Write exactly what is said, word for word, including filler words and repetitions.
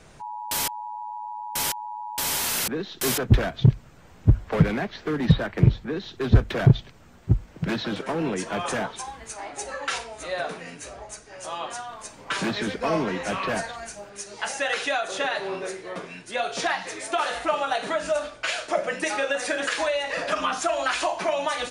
This is a test. For the next thirty seconds, this is a test. This is only a test. This is only a test. I said it, yo, chat. Yo, chat started flowing like R Z A, perpendicular to the square. In my zone, I talk pro, my